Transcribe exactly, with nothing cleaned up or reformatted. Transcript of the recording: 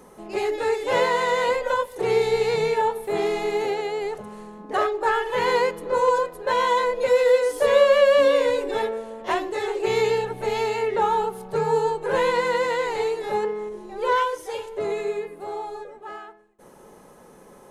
In begin of triomfeert, dankbaarheid moet men nu zingen en de Heer veel lof toebrengen. Ja, zegt u voorwaar.